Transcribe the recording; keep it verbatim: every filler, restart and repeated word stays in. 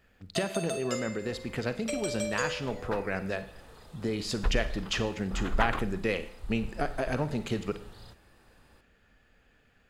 Definitely remember this because I think it was a national program that they subjected children to back in the day. I mean, I, I don't think kids would